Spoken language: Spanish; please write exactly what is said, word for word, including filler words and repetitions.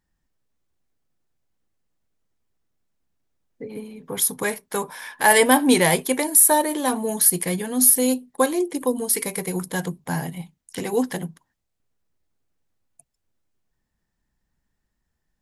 Sí, por supuesto. Además, mira, hay que pensar en la música. Yo no sé cuál es el tipo de música que te gusta a tus padres, que le gustan.